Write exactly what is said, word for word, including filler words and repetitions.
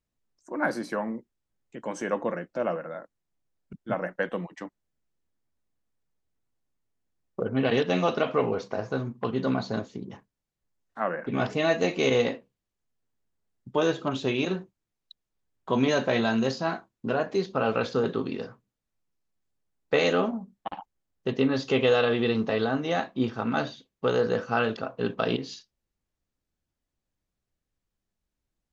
Fue una decisión que considero correcta, la verdad. La respeto mucho. Pues mira, yo tengo otra propuesta. Esta es un poquito más sencilla. A ver. Imagínate que puedes conseguir comida tailandesa gratis para el resto de tu vida. Pero te tienes que quedar a vivir en Tailandia y jamás puedes dejar el, el país.